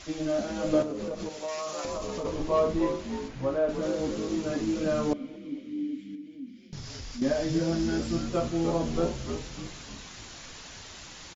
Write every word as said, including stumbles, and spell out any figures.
الذين آمنوا اتقوا الله حق تقاته ولا تموتن إلا وأنتم مسلمون. يا أيها الناس اتقوا ربكم